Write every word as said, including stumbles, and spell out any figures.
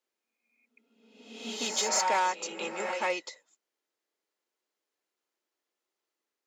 He just got a new kite